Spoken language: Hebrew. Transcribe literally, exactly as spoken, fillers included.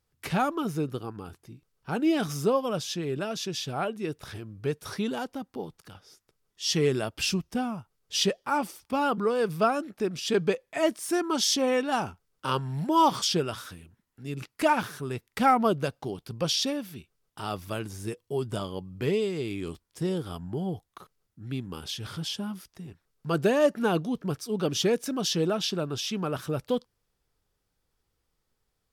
כמה זה דרמטי? אני אחזור על השאלה ששאלתי אתכם בתחילת הפודקאסט. שאלה פשוטה, שאף פעם לא הבנתם שבעצם השאלה, המוח שלכם נלקח לכמה דקות בשבי, אבל זה עוד הרבה יותר עמוק ממה שחשבתם. מדעי ההתנהגות מצאו גם שעצם השאלה של אנשים על החלטות